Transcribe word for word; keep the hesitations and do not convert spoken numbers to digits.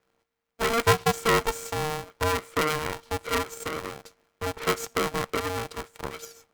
However, he saw the sea, or a Fahrenheit eighty-seven, impressed by the element of force.